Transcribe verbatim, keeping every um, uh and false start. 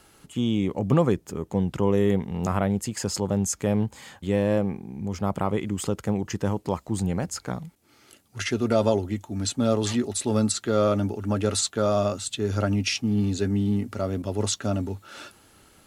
Obnovit kontroly na hranicích se Slovenskem je možná právě i důsledkem určitého tlaku z Německa? Určitě to dává logiku. My jsme na rozdíl od Slovenska nebo od Maďarska z těch hraniční zemí, právě Bavorska nebo